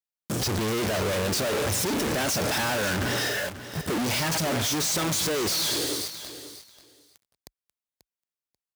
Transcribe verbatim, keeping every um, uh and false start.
to behave that way. And so I, I think that that's a pattern, but you have to have just some space